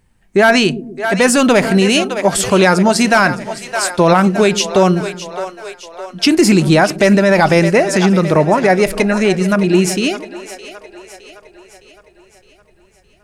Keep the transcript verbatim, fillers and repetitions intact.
Δηλαδή, επέζεται το παιχνίδι, ο σχολιασμός ήταν στο language των και της ηλικίας, πέντε με δεκαπέντε, σε εκείνον τον τρόπο, δηλαδή ευκαιρνεί ο διαιτητής να μιλήσει